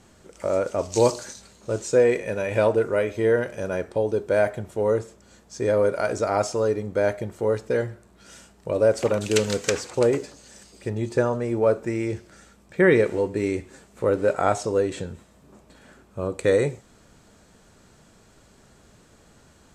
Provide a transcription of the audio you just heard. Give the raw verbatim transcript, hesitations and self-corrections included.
a, a book, let's say, and I held it right here and I pulled it back and forth. See how it is oscillating back and forth there? Well, that's what I'm doing with this plate. Can you tell me what the period will be for the oscillation? Okay.